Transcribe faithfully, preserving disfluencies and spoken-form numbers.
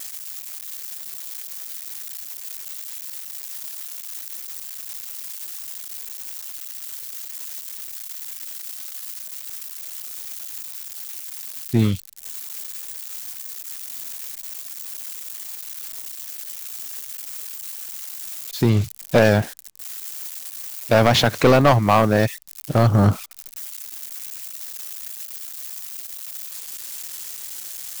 Sim. Sim. É. Deve achar que aquilo é normal, né? Aham.